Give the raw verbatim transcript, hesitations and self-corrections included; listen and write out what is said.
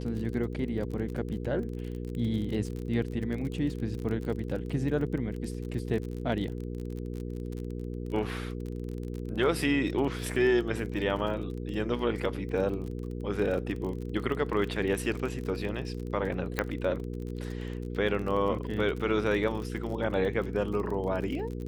Entonces yo creo que iría por el capital y es divertirme mucho y después por el capital. ¿Qué sería lo primero que usted, que usted haría? Uf, yo sí, uf, es que me sentiría mal yendo por el capital. O sea, tipo, yo creo que aprovecharía ciertas situaciones para ganar capital. Pero no, okay. pero, pero, o sea, digamos, ¿usted cómo ganaría capital? ¿Lo robaría?